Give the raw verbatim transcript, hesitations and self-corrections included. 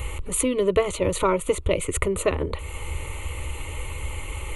The sooner the better as far as this place is concerned.